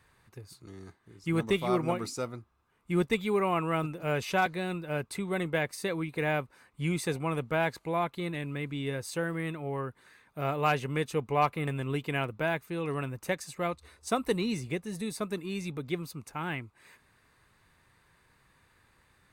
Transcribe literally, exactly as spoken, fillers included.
This. Yeah, you would think five, you would want number seven. You would think you would want to run a uh, shotgun, uh, two running back set where you could have Use as one of the backs blocking, and maybe uh, Sermon or uh, Elijah Mitchell blocking and then leaking out of the backfield or running the Texas routes. Something easy. Get this dude something easy, but give him some time.